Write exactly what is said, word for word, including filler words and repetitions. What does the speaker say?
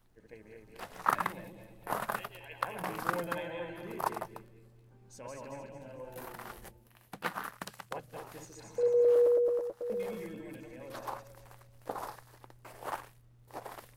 I would do more than I already did. So I don't know what this is. Maybe you're going to fail at that.